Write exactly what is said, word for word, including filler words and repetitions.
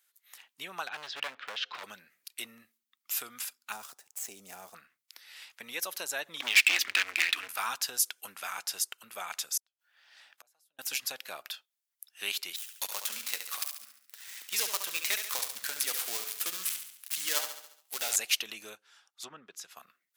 Nehmen wir mal an, es wird ein Crash kommen in fünf, acht, zehn Jahren. Wenn du jetzt auf der Seitenlinie stehst mit deinem Geld und wartest und wartest und wartest, was hast du in der Zwischenzeit gehabt? Richtig, Opportunitätskosten. Diese Opportunitätskosten können sich auf hohe fünf, vier oder sechsstellige Summen beziffern.